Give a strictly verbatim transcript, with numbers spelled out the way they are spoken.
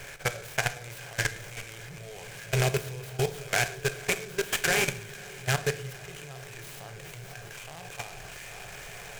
uh, families home anymore. Another source also added that things are strange now that he's picking up his son in a car park.